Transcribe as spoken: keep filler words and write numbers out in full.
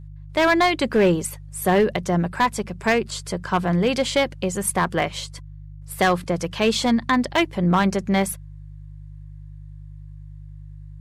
There are no degrees, so a democratic approach to Coven leadership is established. Self-dedication and open-mindedness